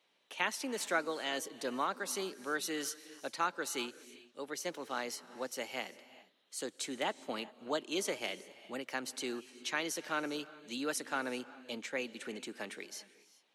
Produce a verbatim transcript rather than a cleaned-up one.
Casting the struggle as democracy versus autocracy oversimplifies what's ahead. So to that point, what is ahead when it comes to China's economy, the U S economy, and trade between the two countries?